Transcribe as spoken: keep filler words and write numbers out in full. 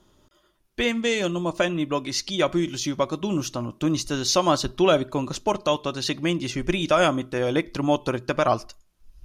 B M W on oma fänniblogis Kia püüdlusi juba ka tunnustanud, tunnistades samas, et tulevik on ka sportautode segmendis hübriidajamite ja elektrimootorite päralt.